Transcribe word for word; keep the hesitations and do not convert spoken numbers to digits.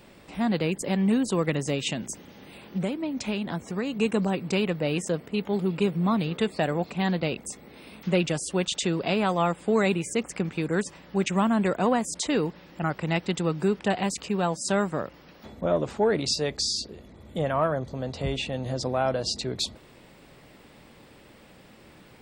candidates and news organizations. They maintain a three gigabyte database of people who give money to federal candidates. They just switched to A L R four eighty-six computers, which run under O S two and are connected to a Gupta S Q L server. Well, the four eighty-six in our implementation has allowed us to explore